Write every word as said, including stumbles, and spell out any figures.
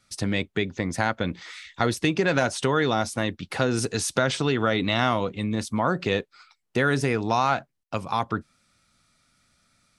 to make big things happen. I was thinking of that story last night because especially right now in this market, there is a lot of opportunity